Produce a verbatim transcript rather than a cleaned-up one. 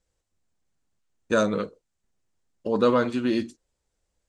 Yani o da bence bir et-